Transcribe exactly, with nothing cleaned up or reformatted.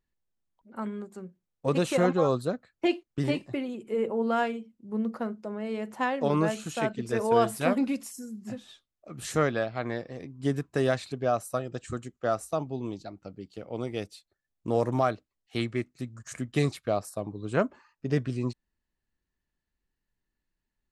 Anladım. O da Peki şöyle ama olacak. tek Bil- tek bir e, olay bunu kanıtlamaya yeter mi? Onu Belki şu şekilde sadece o söyleyeceğim. aslan güçsüzdür. Şöyle hani e, gidip de yaşlı bir aslan ya da çocuk bir aslan bulmayacağım tabii ki. Onu geç. Normal, heybetli, güçlü, genç bir aslan bulacağım. Bir de bilinci